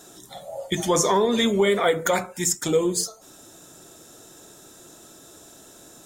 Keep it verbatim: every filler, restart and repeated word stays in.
It was only when I got this close